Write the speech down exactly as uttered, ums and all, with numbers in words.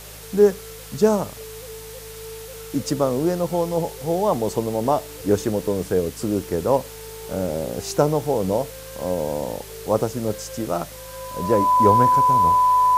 でじゃあ一番上の方の方はもうそのまま義元の姓を継ぐけど、えー、下の方の私の父はじゃあ嫁方の